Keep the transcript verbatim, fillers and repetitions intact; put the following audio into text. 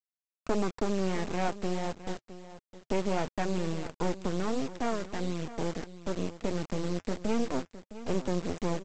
como comida rápida, que sea también o económica o también por, por que no tenga mucho tiempo, entonces es